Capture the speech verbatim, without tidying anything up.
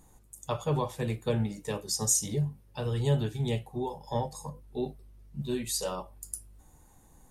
Après avoir fait l'école militaire de Saint-Cyr, Adrien de Vignacourt entre au de hussards.